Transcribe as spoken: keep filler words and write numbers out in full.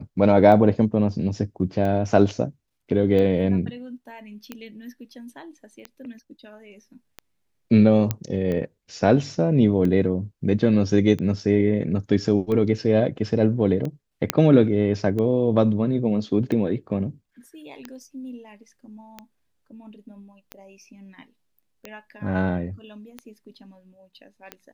Bueno, acá, por ejemplo, no, no se escucha salsa. Creo Eso te que iba a en- preguntar, en Chile no escuchan salsa, ¿cierto? No he escuchado de eso. no, eh, salsa ni bolero. De hecho, no sé qué, no sé, no estoy seguro qué sea, qué será el bolero. Es como lo que sacó Bad Bunny como en su último disco, ¿no? Sí, algo similar, es como, como un ritmo muy tradicional. Pero acá Ah, en ya. Colombia sí escuchamos mucha salsa.